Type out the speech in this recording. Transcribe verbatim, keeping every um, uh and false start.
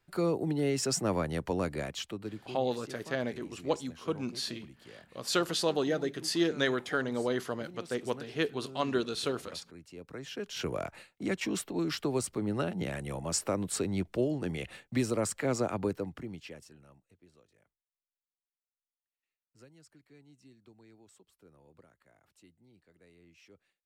У меня есть основания полагать, что далеко Hull of the Titanic, it was what you couldn't see. On surface level, yeah, they could see it and they were turning away from it, but they, what they hit was under the surface. Происшедшего, я чувствую, что воспоминания о нем останутся неполными без рассказа об этом примечательном эпизоде. За несколько недель до моего собственного брака, в те дни, когда я еще